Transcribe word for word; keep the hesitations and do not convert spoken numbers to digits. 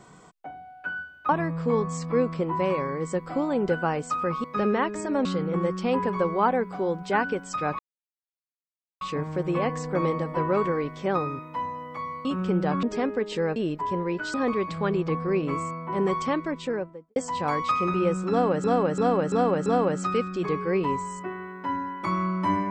Water-cooled screw conveyor is a cooling device for heat. The maximum in the tank of the water-cooled jacket structure for the excrement of the rotary kiln. Heat conduction temperature of feed can reach one hundred twenty degrees, and the temperature of the discharge can be as low as low as low as low as low as fifty degrees.